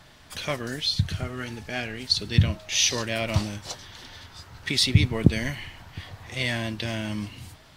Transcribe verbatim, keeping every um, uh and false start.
covers covering the battery so they don't short out on the P C B board there, and um,